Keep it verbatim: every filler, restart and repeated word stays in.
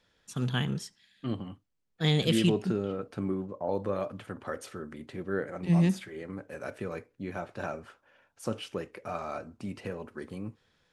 sometimes. Mm-hmm. And to if be you able to to move all the different parts for a VTuber on, mm-hmm. on stream, I feel like you have to have such like uh detailed rigging